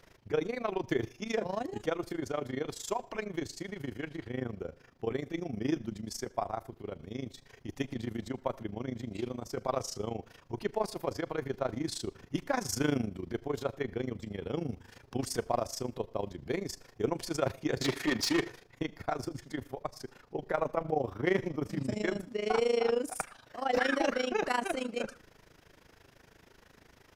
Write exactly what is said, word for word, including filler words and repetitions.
Ganhei na loteria Olha. e quero utilizar o dinheiro só para investir e viver de renda. Porém, tenho medo de me separar futuramente e ter que dividir o patrimônio em dinheiro na separação. O que posso fazer para evitar isso? E casando, depois de já ter ganho o dinheirão por separação total de bens, eu não precisaria dividir em caso de divórcio. O cara tá morrendo de medo. Meu Deus! Olha, ainda bem que tá ascendente.